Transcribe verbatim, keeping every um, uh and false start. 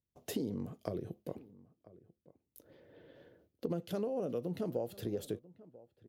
team allihopa. De här kanalerna, de kan vara av tre stycken.